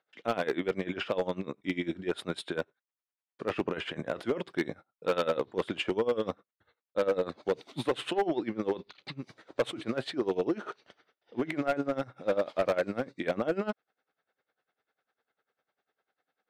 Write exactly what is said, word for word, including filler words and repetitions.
а, вернее, лишал он их девственности, прошу прощения, отверткой, э, после чего э, вот засовывал, именно вот, по сути, насиловал их вагинально, э, орально и анально.